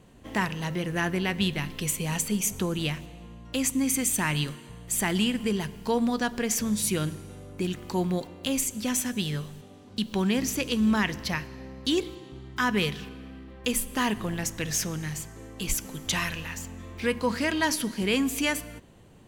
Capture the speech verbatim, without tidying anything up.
Para la verdad de la vida que se hace historia, es necesario salir de la cómoda presunción del cómo es ya sabido y ponerse en marcha, ir a ver, estar con las personas, escucharlas, recoger las sugerencias